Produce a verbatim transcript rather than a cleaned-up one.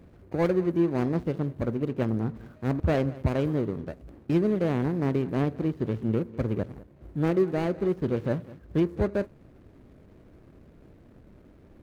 കോടതി വിധി വന്ന ശേഷം പ്രതികരിക്കാമെന്ന് അഭിപ്രായം പറയുന്നവരുണ്ട്. ഇതിനിടെയാണ് നടി ഗായത്രി സുരേഷിന്റെ പ്രതികരണം. നടി ഗായത്രി സുരേഷ് റിപ്പോർട്ടർ